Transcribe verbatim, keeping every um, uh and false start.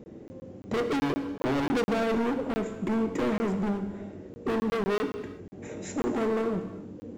The old Bible of Dita has been in the world for some time now.